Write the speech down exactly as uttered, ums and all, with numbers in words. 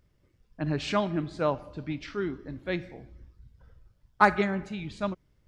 and has shown himself to be true and faithful. I guarantee you some